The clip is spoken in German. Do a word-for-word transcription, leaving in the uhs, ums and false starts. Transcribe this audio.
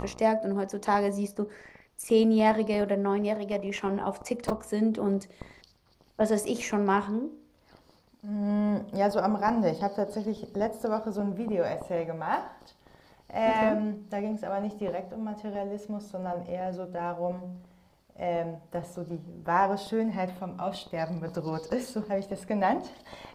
verstärkt. Und heutzutage siehst du Zehnjährige oder Neunjährige, die schon auf TikTok sind und was weiß ich schon machen. Ja, so am Rande. Ich habe tatsächlich letzte Woche so ein Video-Essay gemacht. Ähm, okay. Da ging es aber nicht direkt um Materialismus, sondern eher so darum, ähm, dass so die wahre Schönheit vom Aussterben bedroht ist, so habe ich das genannt.